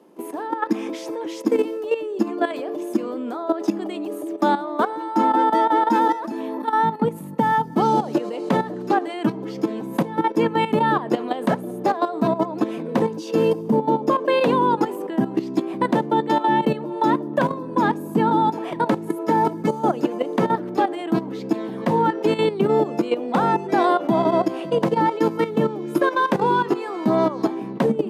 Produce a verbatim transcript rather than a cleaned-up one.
Что ж ты, милая, всю ночку да не спала? А мы с тобою, да как подружки, сядем рядом за столом, да чайку попьем из кружки, да поговорим о том, о сём. Мы с тобою, да как подружки, обе любим одного. Я люблю самого милого, ты